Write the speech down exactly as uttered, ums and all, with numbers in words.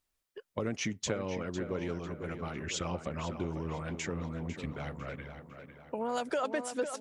Why don't you tell don't you everybody tell a little everybody bit about yourself, and I'll do a little intro, and then we can dive right in. Well, I've got a bit of a